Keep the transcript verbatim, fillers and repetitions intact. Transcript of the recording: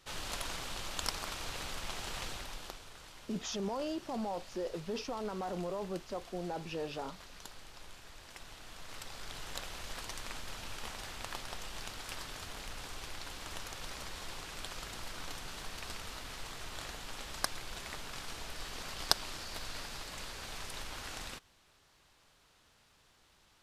I przy mojej pomocy wyszła na marmurowy cokół nabrzeża.